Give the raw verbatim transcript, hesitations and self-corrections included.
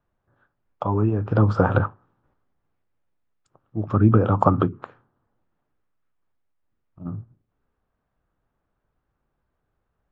قوية كده وسهلة وقريبة إلى قلبك. مم.